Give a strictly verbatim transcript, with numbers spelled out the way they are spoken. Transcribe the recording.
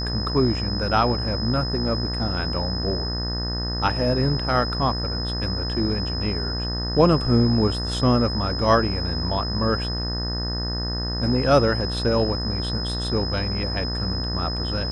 conclusion that I would have nothing of the kind on board. I had entire confidence in the two engineers, one of whom was the son of my guardian in Montmorency, and the other had sailed with me since the Sylvania had come into my possession.